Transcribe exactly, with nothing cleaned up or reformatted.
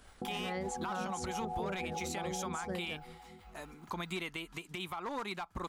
che lasciano presupporre che ci siano insomma anche ehm, come dire dei, dei, dei valori da proteggere